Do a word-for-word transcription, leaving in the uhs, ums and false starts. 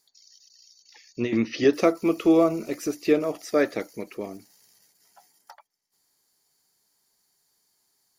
Neben Viertaktmotoren existieren auch Zweitaktmotoren.